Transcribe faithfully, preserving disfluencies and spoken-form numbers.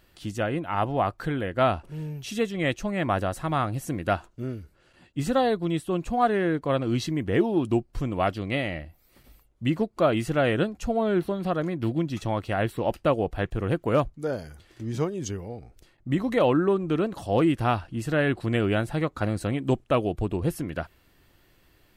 기자인 아부 아클레가 음. 취재 중에 총에 맞아 사망했습니다. 음. 이스라엘 군이 쏜 총알일 거라는 의심이 매우 높은 와중에 미국과 이스라엘은 총을 쏜 사람이 누군지 정확히 알 수 없다고 발표를 했고요. 네, 위선이죠. 미국의 언론들은 거의 다 이스라엘 군에 의한 사격 가능성이 높다고 보도했습니다.